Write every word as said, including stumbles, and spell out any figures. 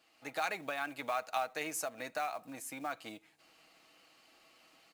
आधिकारिक बयान की बात आते ही सब नेता अपनी सीमा की